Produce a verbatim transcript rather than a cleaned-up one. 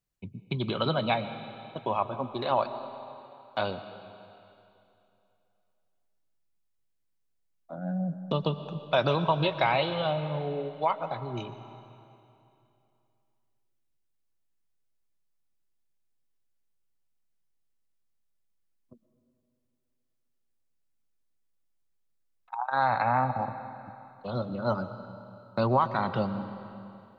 Thì cái nhịp điệu nó rất là nhanh, rất phù hợp với không khí lễ hội. ờ ờ, tôi tôi tôi- tại tôi cũng không biết cái uh, Watt đó là cái gì. À à, nhớ rồi nhớ rồi. Cái Watt là thường